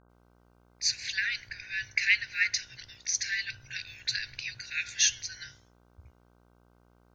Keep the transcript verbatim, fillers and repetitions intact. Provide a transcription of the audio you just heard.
Zu Flein gehören keine weiteren Ortsteile oder Orte im geografischen Sinne.